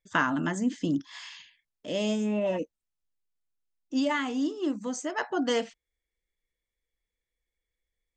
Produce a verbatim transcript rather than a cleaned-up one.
fala, mas enfim. É, e aí você vai poder